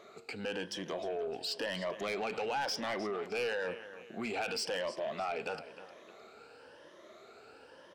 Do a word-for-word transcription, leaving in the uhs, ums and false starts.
committed to the whole staying up late. Like the last night we were there, we had to stay up all night. That